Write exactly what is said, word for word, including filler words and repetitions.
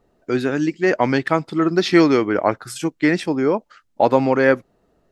Özellikle Amerikan turlarında şey oluyor böyle. Arkası çok geniş oluyor. Adam oraya